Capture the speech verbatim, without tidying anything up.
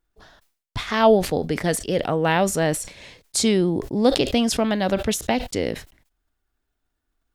powerful because it allows us to look at things from another perspective.